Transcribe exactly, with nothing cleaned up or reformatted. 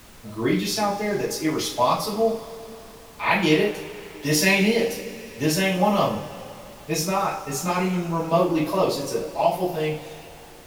egregious out there, that's irresponsible, I get it. This ain't it. This ain't one of them. It's not. It's not even remotely close. It's an awful thing.